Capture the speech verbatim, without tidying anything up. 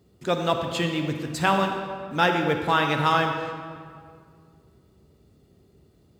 We've got an opportunity with the talent. Maybe we're playing at home.